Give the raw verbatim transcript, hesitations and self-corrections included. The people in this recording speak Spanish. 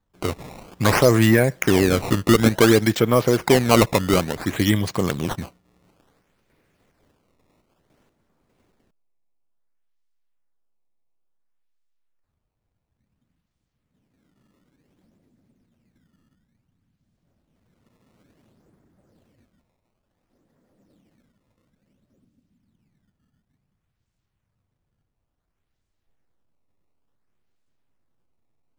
No sabía que simplemente habían dicho, no, ¿sabes qué? No lo cambiamos y seguimos con lo mismo.